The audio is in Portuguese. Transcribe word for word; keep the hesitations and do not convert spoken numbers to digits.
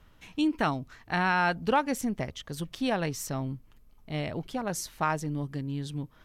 Então, uh, drogas sintéticas, o que elas são, é, o que elas fazem no organismo,